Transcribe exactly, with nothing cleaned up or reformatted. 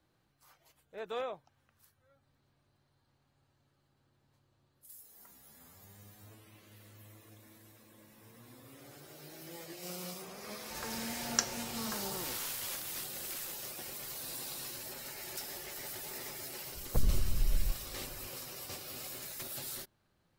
에 너요.